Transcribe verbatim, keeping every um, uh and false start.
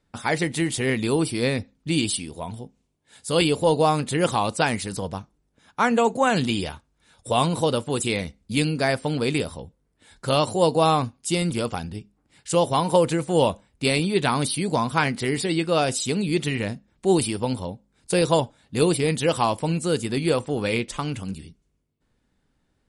还是支持刘询立许皇后，所以霍光只好暂时作罢。按照惯例啊，皇后的父亲应该封为列侯，可霍光坚决反对，说皇后之父典狱长许广汉只是一个行于之人，不许封侯。最后刘询只好封自己的岳父为昌城君。